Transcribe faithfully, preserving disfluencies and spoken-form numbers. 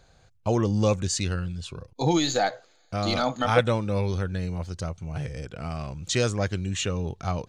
I would have loved to see her in this role. Who is that? Do you know? Remember? I don't know her name off the top of my head. Um, she has like a new show out